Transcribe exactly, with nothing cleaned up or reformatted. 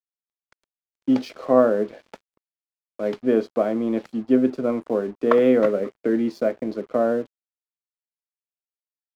each card like this, but I mean if you give it to them for a day or like thirty seconds a card,